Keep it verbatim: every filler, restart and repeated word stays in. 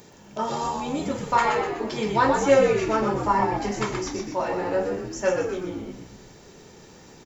Uh, we need to find, okay, once here reach one oh five, we just need to speak for another seventeen minutes.